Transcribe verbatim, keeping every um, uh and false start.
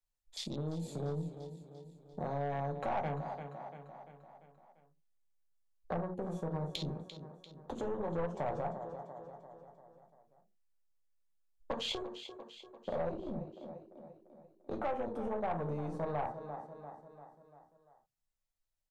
Sim, sim. É, cara, tava pensando aqui. Tu já jogou Brawl Stars, já? Oxi, peraí. E qual jogo tu jogava de celular?